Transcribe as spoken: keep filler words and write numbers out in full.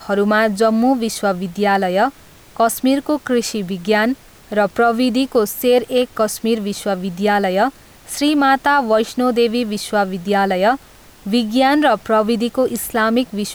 हरूमा जम्मू विश्वविद्यालय, कश्मीरको कृषि विज्ञान र प्रविधिको शेर-ए-कश्मीर विश्वविद्यालय, श्री माता वैष्णो देवी विश्वविद्यालय, विज्ञान र प्रविधिको इस्लामिक विश्वविद्यालय